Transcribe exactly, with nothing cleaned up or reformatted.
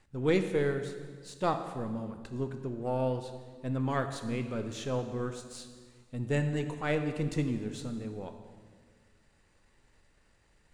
The wayfarers stopped for a moment to look at the walls and the marks made by the shell bursts, and then they quietly continued their Sunday walk.